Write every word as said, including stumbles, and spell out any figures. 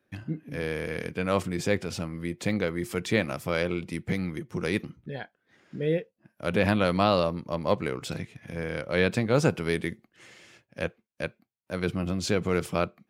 øh, den offentlige sektor, som vi tænker, vi fortjener for alle de penge, vi putter i den. Ja. Men... Og det handler jo meget om, om oplevelser, ikke? Øh, og jeg tænker også, at du ved det, at, at, at hvis man sådan ser på det fra et,